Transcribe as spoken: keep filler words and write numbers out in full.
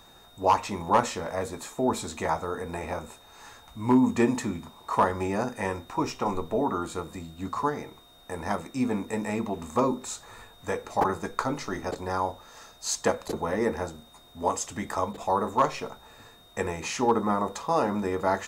watching Russia as its forces gather, and they have moved into Crimea and pushed on the borders of the Ukraine, and have even enabled votes that part of the country has now stepped away and has wants to become part of Russia. In a short amount of time, they have actually